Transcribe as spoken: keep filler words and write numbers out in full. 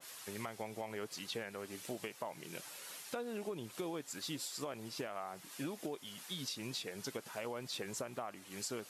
已经卖光光了，有几千人都已经付费报名了。但是如果你各位仔细算一下啊，如果以疫情前这个台湾前三大旅行社